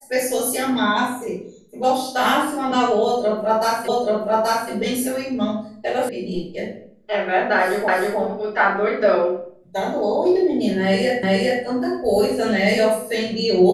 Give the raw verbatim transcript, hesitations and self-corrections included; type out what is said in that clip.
pessoas se amassem, se gostassem uma da outra, tratasse outra, tratasse bem seu irmão. Ela queria. É verdade, o pai de povo tá doidão. Tá doida, menina. Aí é, aí é tanta coisa, né? E ofende outro.